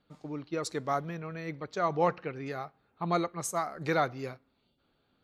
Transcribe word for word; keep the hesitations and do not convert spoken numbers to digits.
कबूल किया, उसके बाद में इन्होंने एक बच्चा अबॉर्ट कर दिया, हमल अपना सा गिरा दिया।